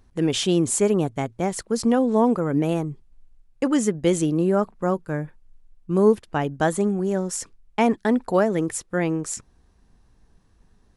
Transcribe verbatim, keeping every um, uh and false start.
The machine sitting at that desk was no longer a man. It was a busy New York broker, moved by buzzing wheels and uncoiling springs.